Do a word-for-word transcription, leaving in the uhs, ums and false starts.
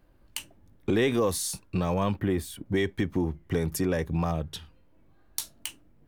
Lagos na one place wey people plenty like mad.